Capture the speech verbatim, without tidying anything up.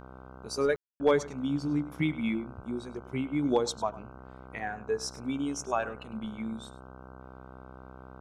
The select voice can be easily previewed using the preview voice button, and this convenient slider can be used